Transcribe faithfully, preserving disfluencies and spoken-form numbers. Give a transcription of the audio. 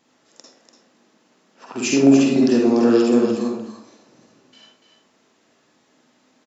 включи мультики для новорожденных